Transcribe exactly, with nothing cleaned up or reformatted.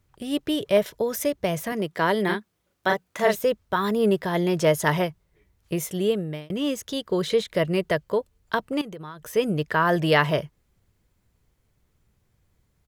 E P F O से पैसा निकालना पत्थर से पानी निकालने जैसा है, इसलिए मैंने इसकी कोशिश करने तक को अपने दिमाग से निकाल दिया है।